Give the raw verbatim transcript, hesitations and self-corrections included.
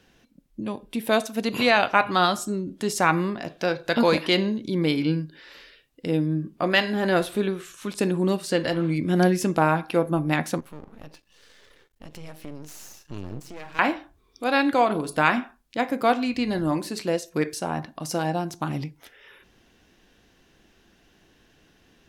No, de første, for det bliver ret meget sådan det samme, at der, der okay. går igen i mailen. Øhm, og manden, han er jo selvfølgelig fuldstændig hundrede procent anonym. Han har ligesom bare gjort mig opmærksom på, at, at det her findes. Mm. Han siger, hej, hvordan går det hos dig? Jeg kan godt lide din annonce slash website, og så er der en smiley.